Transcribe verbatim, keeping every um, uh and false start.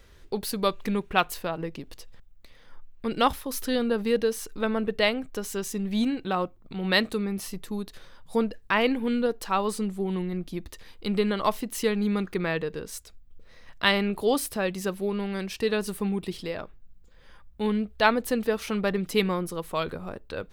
ob es überhaupt genug Platz für alle gibt. Und noch frustrierender wird es, wenn man bedenkt, dass es in Wien laut Momentum-Institut rund hunderttausend Wohnungen gibt, in denen offiziell niemand gemeldet ist. Ein Großteil dieser Wohnungen steht also vermutlich leer. Und damit sind wir auch schon bei dem Thema unserer Folge heute.